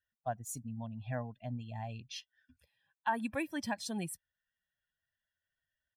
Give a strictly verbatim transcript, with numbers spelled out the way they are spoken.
by the Sydney Morning Herald and The Age. Uh, you briefly touched on this